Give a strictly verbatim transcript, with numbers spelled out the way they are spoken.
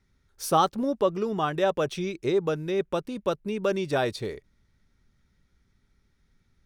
સાતમું પગલું માંડ્યા પછી એ બંને પતિ પત્ની બની જાય છે.